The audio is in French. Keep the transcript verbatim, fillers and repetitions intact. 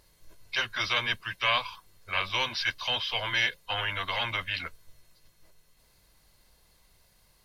Quelques années plus tard, la zone s'est transformée en une grande ville.